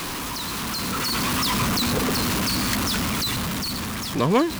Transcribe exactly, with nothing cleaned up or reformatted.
Nochmal?